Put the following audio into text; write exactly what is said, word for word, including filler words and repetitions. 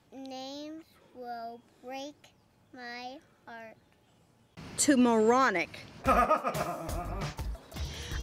names will break my heart. To moronic.